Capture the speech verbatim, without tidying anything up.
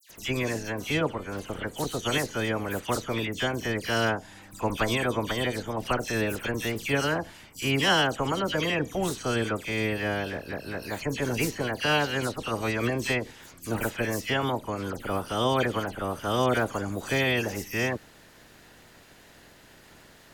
Sí, en ese sentido, porque nuestros recursos son eso, digamos, el esfuerzo militante de cada compañero o compañera que somos parte del Frente de Izquierda, y nada, tomando también el pulso de lo que la, la, la, la gente nos dice en la calle. Nosotros obviamente nos referenciamos con los trabajadores, con las trabajadoras, con las mujeres, las disidencias.